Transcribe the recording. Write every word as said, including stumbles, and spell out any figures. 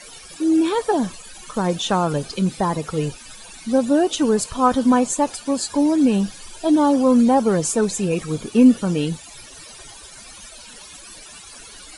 "Never!" cried Charlotte emphatically. "The virtuous part of my sex will scorn me, and I will never associate with infamy."